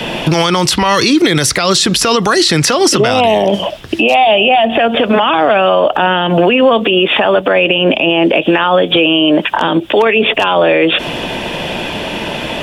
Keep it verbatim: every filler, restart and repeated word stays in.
going on tomorrow evening, a scholarship celebration. Tell us about yes. it. Yeah, yeah. So tomorrow um, we will be celebrating and acknowledging um, forty scholars